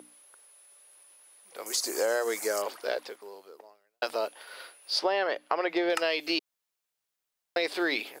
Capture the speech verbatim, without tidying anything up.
Don't be stupid. There we go. That took a little bit longer than I thought. Slam it. I'm going to give it an I D. twenty-three.